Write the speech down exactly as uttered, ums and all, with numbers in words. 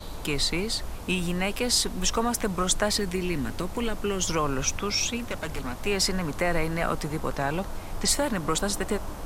Και εσείς, οι γυναίκες, βρισκόμαστε μπροστά σε διλήμματα. Ο πολλαπλός ρόλος τους, είτε επαγγελματίες, είναι μητέρα, είναι οτιδήποτε άλλο, τις φέρνει μπροστά σε τέτοια